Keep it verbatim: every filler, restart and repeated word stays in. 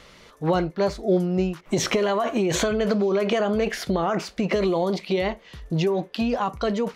One plus omni. इसके अलावा Acer ने तो बोला कि यार हमने एक स्मार्ट स्पीकर लॉन्च किया है जो कि आपका जो